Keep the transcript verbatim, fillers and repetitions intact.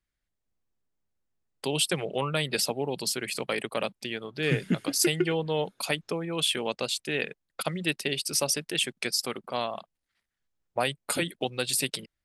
どうしてもオンラインでサボろうとする人がいるからっていうので、なんか専用の回答用紙を渡して、紙で提出させて出欠取るか、毎回同じ席に